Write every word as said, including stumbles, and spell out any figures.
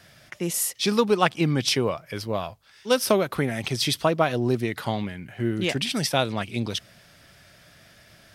this. She's a little bit like immature as well. Let's talk about Queen Anne because she's played by Olivia Colman, who yeah. traditionally started in like English.